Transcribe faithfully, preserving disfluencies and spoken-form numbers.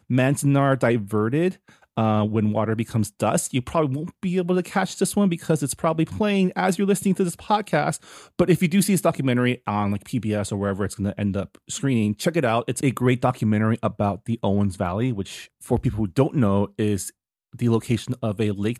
Manzanar are diverted uh, when water becomes dust. You probably won't be able to catch this one because it's probably playing as you're listening to this podcast. But if you do see this documentary on like P B S or wherever it's going to end up screening, check it out. It's a great documentary about the Owens Valley, which for people who don't know is the location of a lake